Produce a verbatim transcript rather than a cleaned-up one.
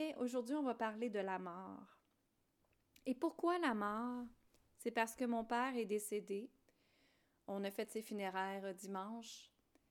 Aujourd'hui, on va parler de la mort. Et pourquoi la mort? C'est parce que mon père est décédé. On a fait ses funéraires dimanche.